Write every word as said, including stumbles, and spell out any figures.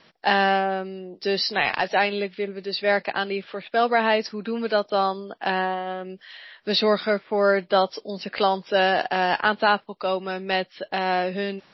Um, dus nou ja, uiteindelijk willen we dus werken aan die voorspelbaarheid. Hoe doen we dat dan? Um, we zorgen ervoor dat onze klanten uh, aan tafel komen met uh, hun